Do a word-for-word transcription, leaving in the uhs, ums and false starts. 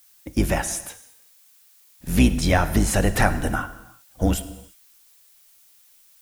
i väst. Vidja visade tänderna. Hon